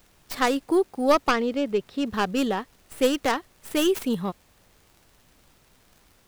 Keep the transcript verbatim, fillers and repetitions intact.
ଛାଇକୁ କୂଅ ପାଣିରେ ଦେଖି ଭାବିଲା ସେଇଟା ସେଇ ସିଂହ।